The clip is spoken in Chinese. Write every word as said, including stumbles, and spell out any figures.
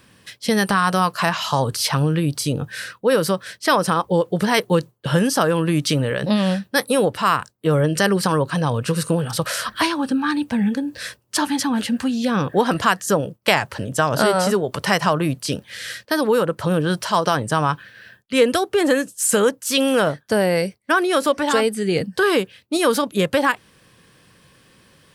现在大家都要开好强滤镜啊！我有时候像我常我我不太我很少用滤镜的人，嗯，那因为我怕有人在路上如果看到我，就会跟我讲说：“哎呀，我的妈，你本人跟照片上完全不一样。”我很怕这种 gap， 你知道吗？所以其实我不太套滤镜，嗯、但是我有的朋友就是套到，你知道吗？脸都变成蛇精了，对。然后你有时候被他锥子脸，对你有时候也被他。